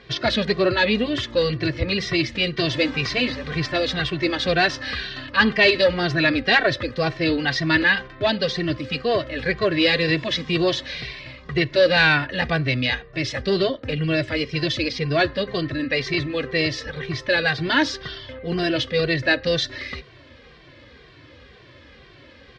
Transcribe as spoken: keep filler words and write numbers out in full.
Los casos de coronavirus, con trece mil seiscientos veintiséis registrados en las últimas horas, han caído más de la mitad respecto a hace una semana, cuando se notificó el récord diario de positivos de toda la pandemia. Pese a todo, el número de fallecidos sigue siendo alto, con treinta y seis muertes registradas más, uno de los peores datos